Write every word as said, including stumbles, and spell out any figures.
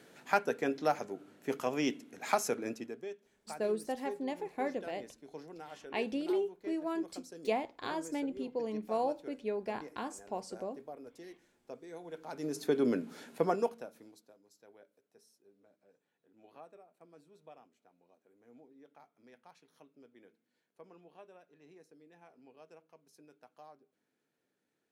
حتى كان تلاحظوا في قضية الحصر الانتدابات. Those that have never heard of it. Ideally, we want to get as many people involved with yoga as possible. فما النقطة في مستوى المغادرة فما زوز برامج تاع مغادرة ما يقع ما يقعش الخلط ما بينهم. فما المغادرة اللي هي سميناها المغادرة قبل سن التقاعد